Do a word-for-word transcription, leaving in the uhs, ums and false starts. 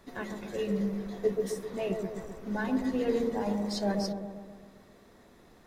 and training with its made mind-clearing guided shots.